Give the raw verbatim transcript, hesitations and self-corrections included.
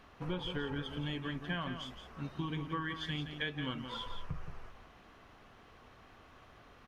bus service to neighboring towns, including Bury Saint Edmunds.